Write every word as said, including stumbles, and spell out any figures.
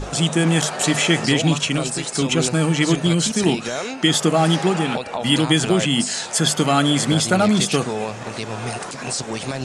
Zí téměř při všech běžných činnostech současného životního stylu, pěstování plodin, výrobě zboží, cestování z místa na místo.